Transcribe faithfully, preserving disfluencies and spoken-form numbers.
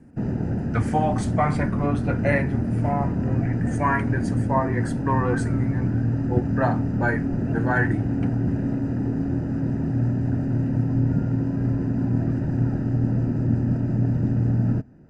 The fox passed across the edge of the farm only to find the safari explorer singing an opera by Vivaldi.